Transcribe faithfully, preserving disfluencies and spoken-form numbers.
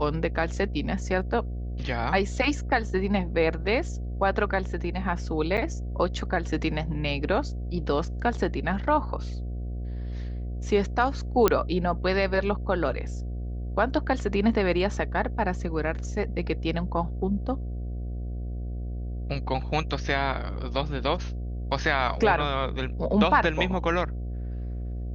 cajón de calcetines, ¿cierto? Ya. Hay seis calcetines verdes, cuatro calcetines azules, ocho calcetines negros y dos calcetines rojos. Si está oscuro y no puede ver los colores, ¿cuántos calcetines debería sacar para asegurarse de que tiene un conjunto? Un conjunto, o sea, dos de dos. O sea, Claro, uno del, un dos del parco. mismo color.